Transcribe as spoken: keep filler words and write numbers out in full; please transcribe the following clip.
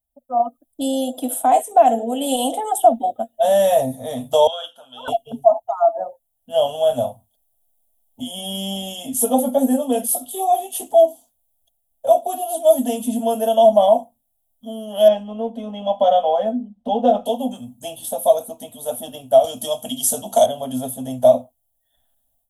que, que faz barulho e entra na sua boca. É, é, dói também. Confortável. Não, não é não. E só que eu fui perdendo medo. Só que hoje, tipo, eu cuido dos meus dentes de maneira normal. Hum, é, não, não tenho nenhuma paranoia. Toda, todo dentista fala que eu tenho que usar fio dental e eu tenho uma preguiça do caramba de usar fio dental.